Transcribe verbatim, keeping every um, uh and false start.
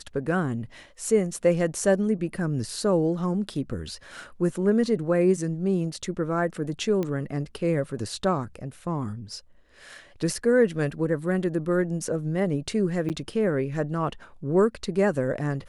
begun, since they had suddenly become the sole homekeepers, with limited ways and means to provide for the children and care for the stock and farms. Discouragement would have rendered the burdens of many too heavy to carry had not work together and